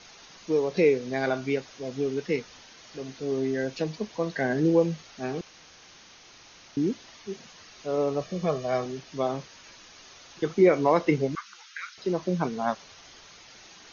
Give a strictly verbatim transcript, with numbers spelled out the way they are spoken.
vừa có thể ở nhà làm việc và vừa có thể đồng thời uh, chăm sóc con cái luôn. Đó. Uh, nó không hẳn là, và nhiều khi là nó là tình huống bắt buộc nữa chứ nó không hẳn là